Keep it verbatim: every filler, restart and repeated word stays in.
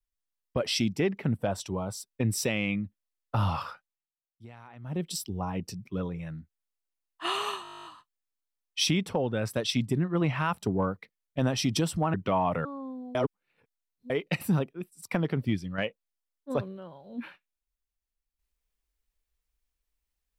But she did confess to us in saying, oh, yeah, I might have just lied to Lillian. She told us that she didn't really have to work and that she just wanted a daughter. Oh. Right? It's like, it's kind of confusing, right? It's oh, like, no.